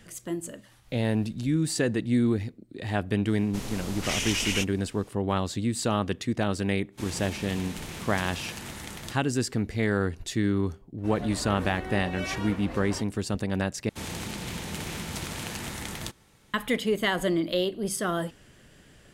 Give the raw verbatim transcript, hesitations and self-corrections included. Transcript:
expensive. And you said that you have been doing, you know, you've obviously been doing this work for a while, so you saw the two thousand eight recession crash. How does this compare to what you saw back then? Or should we be bracing for something on that scale? After two thousand eight, we saw